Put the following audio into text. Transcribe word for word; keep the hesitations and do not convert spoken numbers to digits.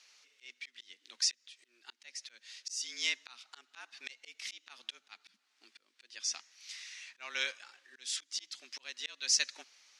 et publié. Donc c'est une, un texte signé par un pape, mais écrit par deux papes, on peut, on peut dire ça. Alors le, le sous-titre, on pourrait dire, de cette